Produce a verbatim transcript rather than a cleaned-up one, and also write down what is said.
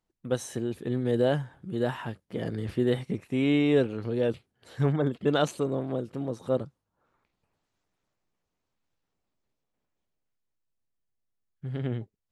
بس الفيلم ده بيضحك يعني، في ضحك كتير بجد. هما الاتنين اصلا، هما الاتنين مسخرة.